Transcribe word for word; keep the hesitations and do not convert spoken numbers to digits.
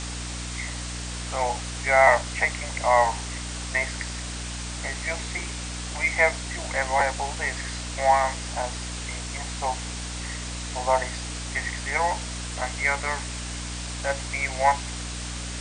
So we are checking our disks. As you see, we have two available disks. One has been installed Solaris Disk Zero, and the other that we want